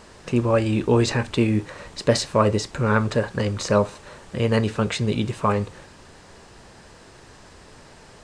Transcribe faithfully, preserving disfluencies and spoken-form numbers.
why you always have to specify this parameter named self in any function that you define.